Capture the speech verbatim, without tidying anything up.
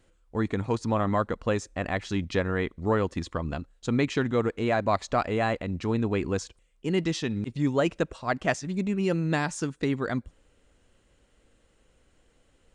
or you can host them on our marketplace and actually generate royalties from them. So make sure to go to A I box dot A I and join the waitlist. In addition, if you like the podcast, if you could do me a massive favor and